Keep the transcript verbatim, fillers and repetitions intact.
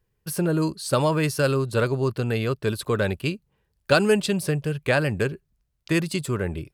ప్రదర్శనలు, సమావేశాలు జరగబోతున్నాయో తెలుసుకోడానికి కన్వెన్షన్ సెంటర్ క్యాలెండర్ తెరచి చూడండి.